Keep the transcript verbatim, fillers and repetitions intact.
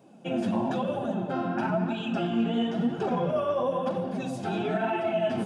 Going, I'll be eating, oh, 'cause here I am.